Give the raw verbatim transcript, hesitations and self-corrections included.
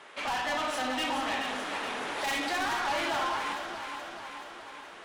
प्राध्यापक संदीप होणार त्यांच्या आईला